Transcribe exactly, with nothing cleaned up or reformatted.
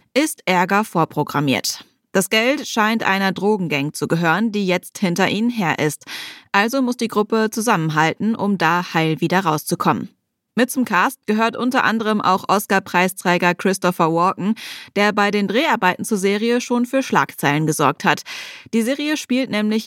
ist Ärger vorprogrammiert. Das Geld scheint einer Drogengang zu gehören, die jetzt hinter ihnen her ist. Also muss die Gruppe zusammenhalten, um da heil wieder rauszukommen. Mit zum Cast gehört unter anderem auch Oscar-Preisträger Christopher Walken, der bei den Dreharbeiten zur Serie schon für Schlagzeilen gesorgt hat. Die Serie spielt nämlich